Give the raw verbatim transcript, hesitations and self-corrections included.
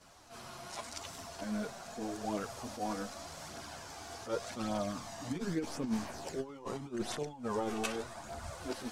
and it will water, pump water. But uh, you need to get some oil into the cylinder right away. This is